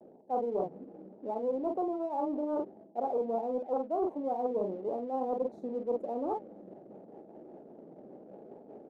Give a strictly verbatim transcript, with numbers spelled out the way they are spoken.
قضية، يعني مثلا عنده رأي معين أو ذوق معين، لأن هذا الشيء اللي قلت أنا